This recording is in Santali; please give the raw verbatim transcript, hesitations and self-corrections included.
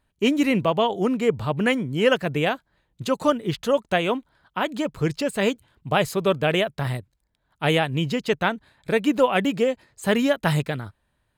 ᱤᱧᱨᱮᱱ ᱵᱟᱵᱟ ᱩᱱᱜᱮ ᱵᱷᱟᱵᱽᱱᱟᱧ ᱧᱮᱞ ᱟᱠᱟᱫᱮᱭᱟ ᱡᱚᱠᱷᱚᱱ ᱥᱴᱨᱳᱠ ᱛᱟᱭᱚᱢ ᱟᱡᱜᱮ ᱯᱷᱟᱨᱪᱟ ᱥᱟᱹᱦᱤᱡ ᱵᱟᱭ ᱥᱚᱫᱚᱨ ᱫᱟᱲᱮᱭᱟᱫ ᱛᱟᱦᱮᱸᱫ ᱾ ᱟᱭᱟᱜ ᱱᱤᱡᱮ ᱪᱮᱛᱟᱱ ᱨᱟᱹᱜᱤ ᱫᱚ ᱟᱹᱰᱤᱜᱮ ᱥᱟᱹᱨᱤᱭᱟᱜ ᱛᱟᱦᱮᱸ ᱠᱟᱱᱟ ᱾